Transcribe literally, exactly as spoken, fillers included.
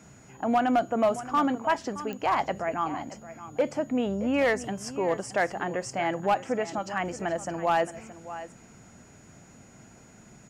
And one of the most common questions we get at Bright Almond. It took me years in school to start to understand what traditional Chinese medicine was